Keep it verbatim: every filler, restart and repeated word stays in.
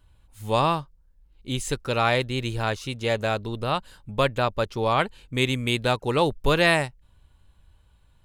वाह्! इस कराए दी रिहायशी जैदादु दा बड्डा पचोआड़ मेरी मेदा कोला उप्पर ऐ।